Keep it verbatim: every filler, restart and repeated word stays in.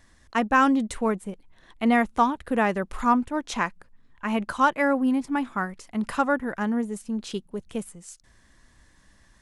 I bounded towards it, and ere thought could either prompt or check, I had caught Arowhena to my heart and covered her unresisting cheek with kisses.